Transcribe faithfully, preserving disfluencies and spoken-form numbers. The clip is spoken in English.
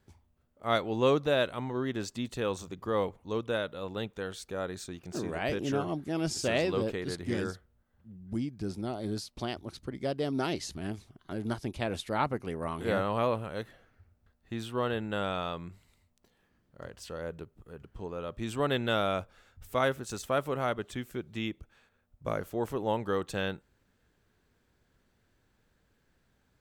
All right, well, load that. I'm going to read his details of the grow. Load that uh, link there, Scotty, so you can see right. the picture. You know, I'm going to say that located this here. Weed does not, this plant looks pretty goddamn nice, man. There's nothing catastrophically wrong yeah, here. Yeah, well, he's running, um, all right, sorry, I had to I had to pull that up. He's running uh, five, it says five foot high but two foot deep by four foot long grow tent.